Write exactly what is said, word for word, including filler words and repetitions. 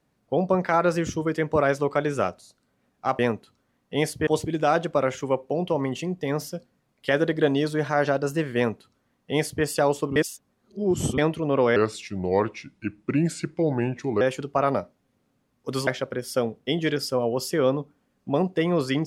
com pancadas de chuva e temporais localizados. Atento, em especial possibilidade para chuva pontualmente intensa, queda de granizo e rajadas de vento, em especial sobre o centro-noroeste, norte e principalmente o leste do Paraná. O desbaixo da pressão em direção ao oceano mantém os índices